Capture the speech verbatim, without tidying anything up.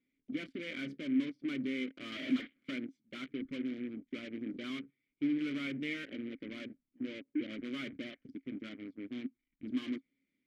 Yesterday, I spent most of my day uh, at my friend's doctor appointment when he was driving him down. He needed a ride there and like a ride, well, yeah, like a ride back because he couldn't drive on his way home. His mom was